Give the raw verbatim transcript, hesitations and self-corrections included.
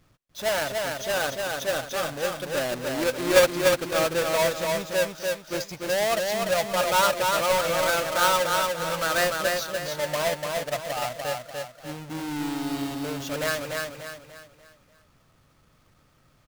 Certo, certo, certo, è molto bello. Io, io ti dico che ho seguito questi corsi, ne ho parlato, però in realtà una, una reflex non ho mai fotografata, quindi non so neanche neanche